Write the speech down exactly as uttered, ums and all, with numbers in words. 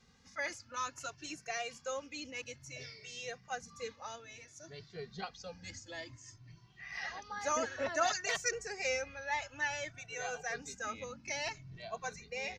First vlog, so please guys, don't be negative, be positive always. Make sure to drop some dislikes. Oh don't don't listen to him, like my videos yeah, and stuff, day. Okay? Yeah, opposite day.